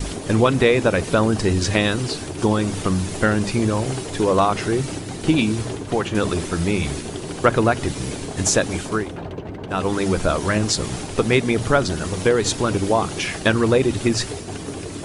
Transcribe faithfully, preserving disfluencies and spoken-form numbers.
And one day that I fell into his hands, going from Ferentino to Alatri, he, fortunately for me, recollected me and set me free, not only without ransom, but made me a present of a very splendid watch, and related his